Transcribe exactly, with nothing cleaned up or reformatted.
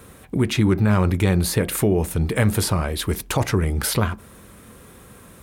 which he would now and again set forth and emphasize with tottering slap.